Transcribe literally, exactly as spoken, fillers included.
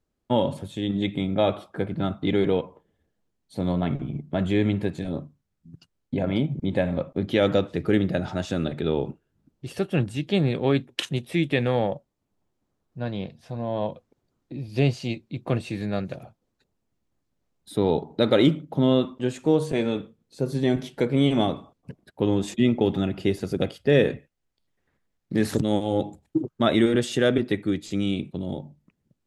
の殺人事件がきっかけとなっていろいろ、その何、まあ、住民たちの闇みたいなのが浮き上がってくるみたいな話なんだけど、一つの事件におい、についての、何その、全シ一個のシーズンなんだ。そう。だからい、この女子高生の殺人をきっかけに、まあ、この主人公となる警察が来て、で、その、まあ、いろいろ調べていくうちに、この